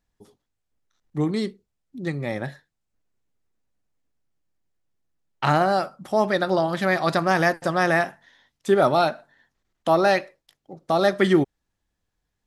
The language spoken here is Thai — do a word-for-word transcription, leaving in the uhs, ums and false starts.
บรูคนี่ยังไงนะอ่าพ่อเป็นนักร้องใช่ไหมอ๋อจำได้แล้วจำได้แล้วที่แบบว่าตอนแรกตอนแรกไปอยู่